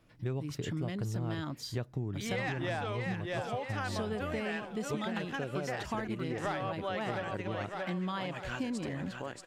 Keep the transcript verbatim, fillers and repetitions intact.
these tremendous amounts. يقول yeah, yeah, yeah, yeah. The whole time so that they, this money was targeted to the right way. And my opinion